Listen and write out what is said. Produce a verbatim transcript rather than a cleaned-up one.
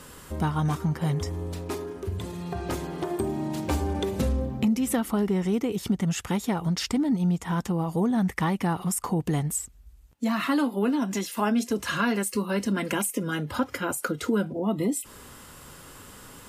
machen könnt. In dieser Folge rede ich mit dem Sprecher und Stimmenimitator Roland Geiger aus Koblenz. Ja, hallo Roland, ich freue mich total, dass du heute mein Gast in meinem Podcast Kultur im Ohr bist.